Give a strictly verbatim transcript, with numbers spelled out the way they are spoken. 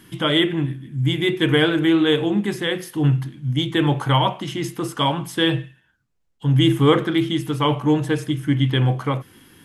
da eben, wie wird der Wählerwille umgesetzt und wie demokratisch ist das Ganze und wie förderlich ist das auch grundsätzlich für die Demokratie?